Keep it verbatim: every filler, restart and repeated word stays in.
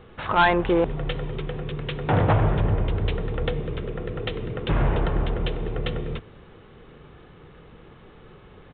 reingehen.